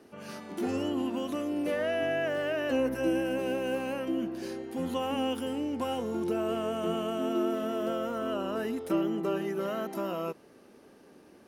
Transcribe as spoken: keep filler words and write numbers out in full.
Bulbulun edem, bulağın balday, tangdayda tat.